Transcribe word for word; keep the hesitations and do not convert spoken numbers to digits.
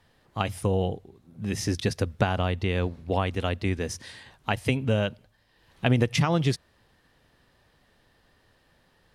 I thought, this is just a bad idea. Why did I do this? I think that, I mean, the challenges